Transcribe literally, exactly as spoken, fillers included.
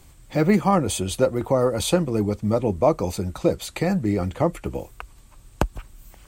Heavy harnesses that require assembly with metal buckles and clips can be uncomfortable.